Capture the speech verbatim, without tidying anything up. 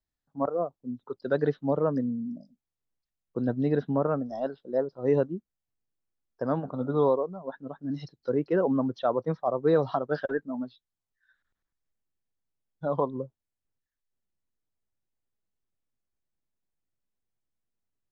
مرة كنت كنت بجري في مرة من كنا بنجري في مرة من عيال في لعبة هيها دي. تمام، وكانوا بيجروا ورانا واحنا رحنا ناحية الطريق كده، قمنا متشعبطين في عربية والعربية خدتنا ومشي. اه والله.